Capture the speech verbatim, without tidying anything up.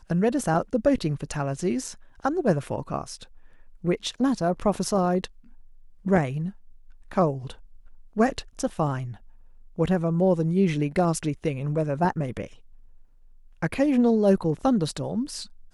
and read us out the boating fatalities and the weather forecast, which latter prophesied rain, cold, wet to fine, whatever more than usually ghastly thing in weather that may be. Occasional local thunderstorms,